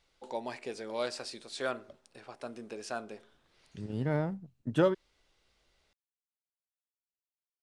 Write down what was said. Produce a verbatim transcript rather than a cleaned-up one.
cómo es que llegó a esa situación. Es bastante interesante. Mira, yo